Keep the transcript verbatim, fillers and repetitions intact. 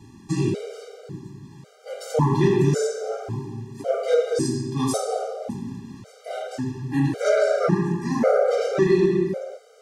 forget this, forget this possible. And